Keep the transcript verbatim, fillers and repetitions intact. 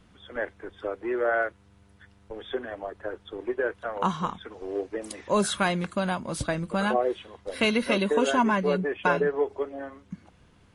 کمیسیون اقتصادی و کمیسیون حمایت از تولید هستم و کمیسیون حقوقی نیستم. عذرخواهی میکنم عذرخواهی میکنم خیلی خیلی خوش آمدین. اشاره بکنم